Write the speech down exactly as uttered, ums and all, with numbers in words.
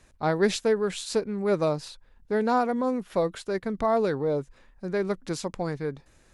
I wish they were sittin' with us. They're not among folks they can parley with, and they look disappointed."